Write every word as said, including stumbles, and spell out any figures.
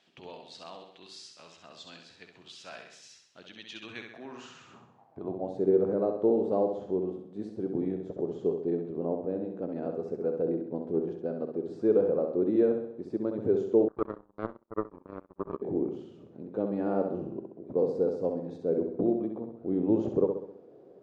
aos autos as razões recursais. Admitido o recurso pelo conselheiro relator, os autos foram distribuídos por sorteio no Tribunal Pleno e encaminhados à Secretaria de Controle Externo da terceira relatoria, que se manifestou pelo recurso. Encaminhado o processo ao Ministério Público, o ilustre